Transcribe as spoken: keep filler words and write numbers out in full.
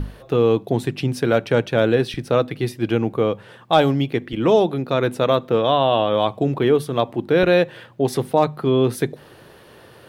consecințele a ceea ce ai ales și îți arată chestii de genul că ai un mic epilog în care îți arată a, acum că eu sunt la putere, o să fac securitate